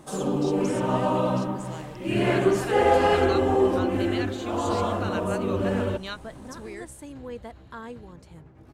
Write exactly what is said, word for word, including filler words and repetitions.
But not in the same way that I want him.